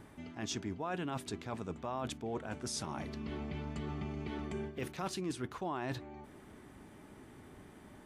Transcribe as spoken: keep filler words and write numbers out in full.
and should be wide enough to cover the barge board at the side. If cutting is required,